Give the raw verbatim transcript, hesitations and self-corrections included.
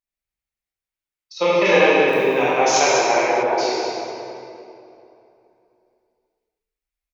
Son generalmente una masa larga o pastosa.